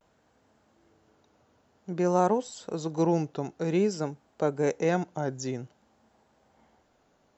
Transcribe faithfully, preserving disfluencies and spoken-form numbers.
белорус с грунтом ризом пгм один